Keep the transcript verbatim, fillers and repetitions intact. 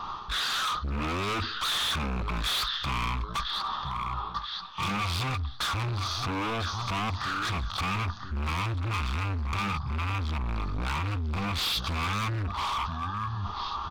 Maybe you didn't even understand.